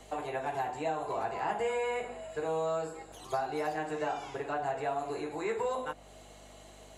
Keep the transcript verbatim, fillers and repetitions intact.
menyediakan hadiah untuk adik-adik. Terus Mbak Liana juga memberikan hadiah untuk ibu-ibu.